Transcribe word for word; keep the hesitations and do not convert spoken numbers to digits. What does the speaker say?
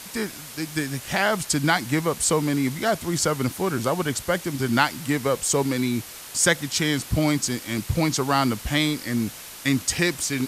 the, the, the Cavs to not give up so many. If you got three seven-footers, I would expect them to not give up so many second chance points and, and points around the paint and, and tips and,